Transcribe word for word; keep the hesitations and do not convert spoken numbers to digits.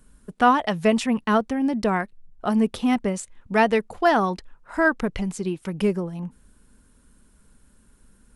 The thought of venturing out there in the dark on the campus rather quelled her propensity for giggling.